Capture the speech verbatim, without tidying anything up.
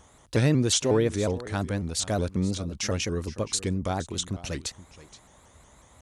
To him the story of the old cabin, the skeletons, and the treasure of a buckskin bag was complete.